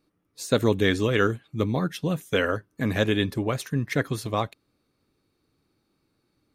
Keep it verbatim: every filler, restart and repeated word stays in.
Several days later, the march left there and headed into western Czechoslovakia.